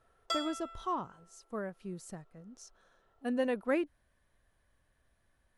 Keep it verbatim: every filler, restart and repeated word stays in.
There was a pause for a few seconds, and then a great